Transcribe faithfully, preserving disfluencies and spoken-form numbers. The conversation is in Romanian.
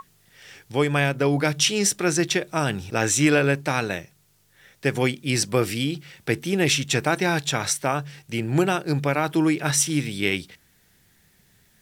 Voi mai adăuga cincisprezece ani la zilele tale. Te voi izbăvi pe tine și cetatea aceasta din mâna împăratului Asiriei